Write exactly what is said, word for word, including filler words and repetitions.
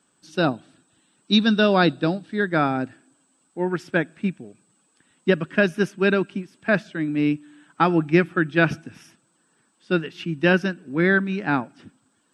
self, even though I don't fear God or respect people. Yet because this widow keeps pestering me, I will give her justice, so that she doesn't wear me out